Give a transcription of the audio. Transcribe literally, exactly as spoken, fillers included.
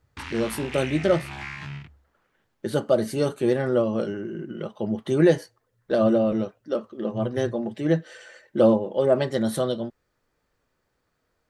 de doscientos litros, esos parecidos que vienen los, los combustibles, los, los, los, los, los barriles de combustible, lo, obviamente no son de combustible.